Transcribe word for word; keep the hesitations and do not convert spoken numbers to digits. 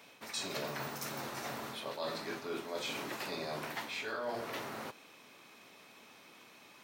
So, so I'd like to get through as much as we can. Cheryl.